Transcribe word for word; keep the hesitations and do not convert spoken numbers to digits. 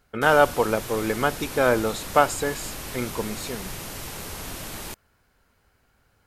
por la problemática de los pases en comisión.